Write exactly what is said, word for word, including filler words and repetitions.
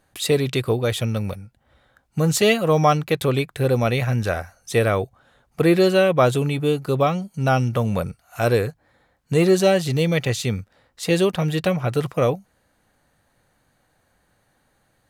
चेरिटीखौ गायसनदोंमोन, मोनसे रमान कैथ'लिक धोरोमारि हानजा जेराव ब्रै रोजा बाजौ निबो गोबां नान दंमोन आरो नै रोजा जिनै मायथाइसिम सेजौ थामजिथाम हादोरफोराव